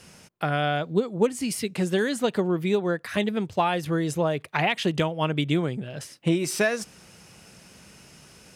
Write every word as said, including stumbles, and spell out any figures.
Uh, what, what does he say? Because there is like a reveal where it kind of implies where he's like, I actually don't want to be doing this. He says